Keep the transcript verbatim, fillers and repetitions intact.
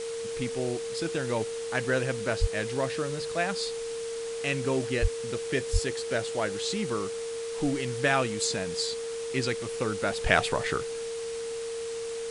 people sit there and go, I'd rather have the best edge rusher in this class and go get the fifth, sixth best wide receiver who in value sense is like the third best pass rusher.